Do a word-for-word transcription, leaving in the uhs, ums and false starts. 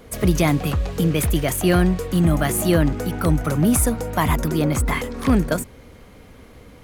Brillante, investigación, innovación y compromiso para tu bienestar. Juntos